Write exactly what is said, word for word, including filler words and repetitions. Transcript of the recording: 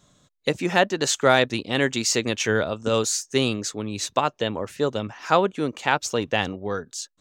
If you had to describe the energy signature of those things when you spot them or feel them, how would you encapsulate that in words?